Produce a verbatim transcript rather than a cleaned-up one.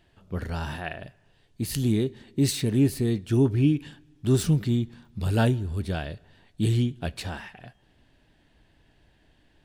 बढ़ रहा है। इसलिए इस शरीर से जो भी दूसरों की भलाई हो जाए यही अच्छा है।